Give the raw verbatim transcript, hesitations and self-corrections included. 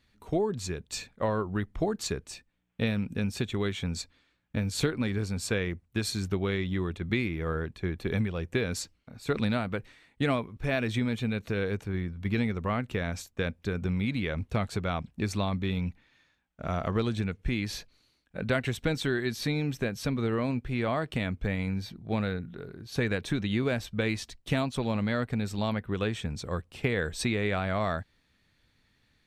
records it or reports it in, in situations, and certainly doesn't say this is the way you are to be or to, to emulate this. Certainly not. But, you know, Pat, as you mentioned at the, at the beginning of the broadcast, that uh, the media talks about Islam being uh, a religion of peace. Uh, Doctor Spencer, it seems that some of their own P R campaigns want to uh, say that too. The U S-based Council on American Islamic Relations, or CAIR, C A I R,